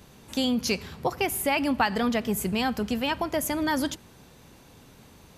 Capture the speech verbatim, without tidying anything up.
Quente, porque segue um padrão de aquecimento que vem acontecendo nas últimas